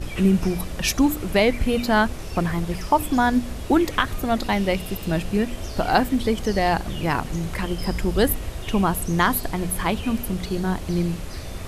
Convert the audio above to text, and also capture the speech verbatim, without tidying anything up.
in dem Buch Stuf-Welpeter von Heinrich Hoffmann und achtzehnhundertdreiundsechzig zum Beispiel veröffentlichte der ja, Karikaturist Thomas Nast eine Zeichnung zum Thema in dem